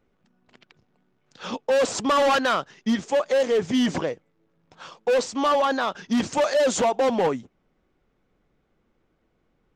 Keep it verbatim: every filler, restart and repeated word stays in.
Osmawana, il faut y revivre. Osmawana, il faut y zoabomoy.